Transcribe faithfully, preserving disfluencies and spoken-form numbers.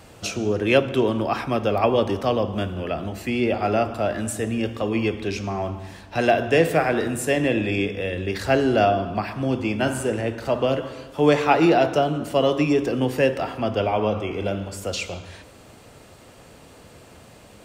شور يبدو أنه أحمد العوضي طلب منه لأنه في علاقة إنسانية قوية بتجمعهم. هلأ الدافع الإنساني اللي اللي خلى محمود ينزل هيك خبر هو حقيقة فرضية أنه فات أحمد العوضي إلى المستشفى.